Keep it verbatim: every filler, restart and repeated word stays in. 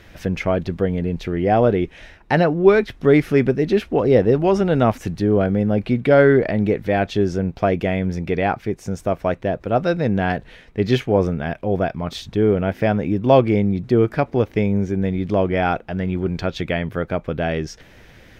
and tried to bring it into reality, and it worked briefly, but there just yeah there wasn't enough to do. I mean, like, you'd go and get vouchers and play games and get outfits and stuff like that, but other than that, there just wasn't that all that much to do. And I found that you'd log in, you'd do a couple of things, and then you'd log out, and then you wouldn't touch a game for a couple of days.